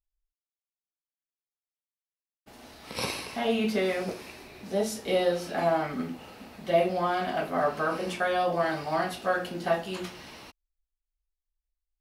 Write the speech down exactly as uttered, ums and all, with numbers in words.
Hey YouTube, this is um, day one of our Bourbon Trail. We're in Lawrenceburg, Kentucky.